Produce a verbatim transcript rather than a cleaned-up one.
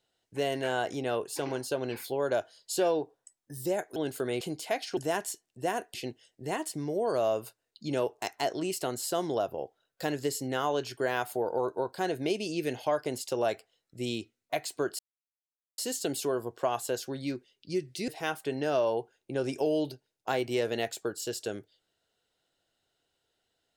than uh, you know someone someone in Florida. So that information, contextual, that's that that's more of you know at least on some level, kind of this knowledge graph, or or or kind of maybe even harkens to like the expert system sort of a process where you you do have to know you know the old idea of an expert system.